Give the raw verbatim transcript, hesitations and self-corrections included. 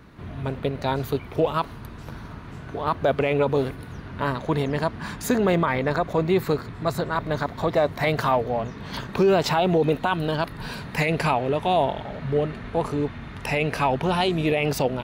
มันเป็นการฝึกพุอัพพุอัพแบบแรงระเบิดอ่าคุณเห็นไหมครับซึ่งใหม่ๆนะครับคนที่ฝึกมัสเซิลอัพนะครับเขาจะแทงเข่าก่อนเพื่อใช้โมเมนตัมนะครับแทงเข่าแล้วก็ม้วนก็คือแทงเข่าเพื่อให้มีแรงส่ง